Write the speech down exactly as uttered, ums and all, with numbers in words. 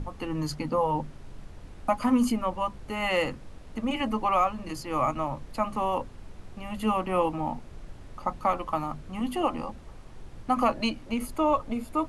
思ってるんですけど、坂道登って、で、見るところあるんですよ。あの、ちゃんと入場料もかかるかな。入場料なんかリ、リフト、リフト